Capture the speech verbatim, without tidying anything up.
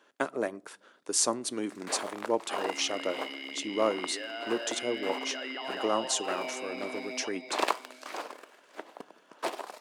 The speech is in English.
At length, the sun's movements having robbed her of shadow, she rose, looked at her watch, and glanced around for another retreat.